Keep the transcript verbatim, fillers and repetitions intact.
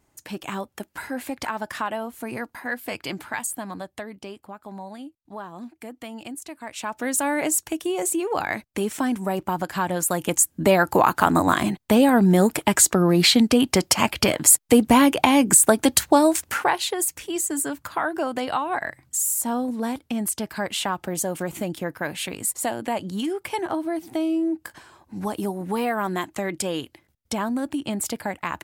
Pick out the perfect avocado for your perfect impress them on the third date guacamole? Well, good thing Instacart shoppers are as picky as you are. They find ripe avocados like it's their guac on the line. They are milk expiration date detectives. They bag eggs like the twelve precious pieces of cargo they are. So let Instacart shoppers overthink your groceries so that you can overthink what you'll wear on that third date. Download the Instacart app